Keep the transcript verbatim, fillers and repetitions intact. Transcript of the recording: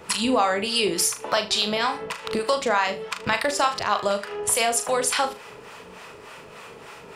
you already use, like Gmail, Google Drive, Microsoft Outlook, Salesforce Health.